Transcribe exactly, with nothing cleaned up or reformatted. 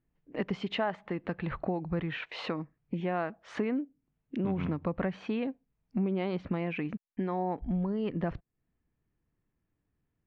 Это сейчас ты так легко говоришь: все, я сын, нужно, угу. попроси, у меня есть моя жизнь. Но мы до